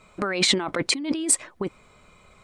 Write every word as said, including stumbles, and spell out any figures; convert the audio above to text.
collaboration opportunities with